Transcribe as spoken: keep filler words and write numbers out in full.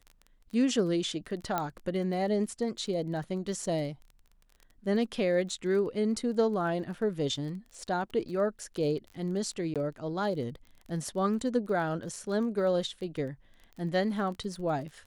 Usually she could talk, but in that instant she had nothing to say. Then a carriage drew into the line of her vision, stopped at York's gate, and Mister York alighted and swung to the ground a slim girlish figure, and then helped his wife.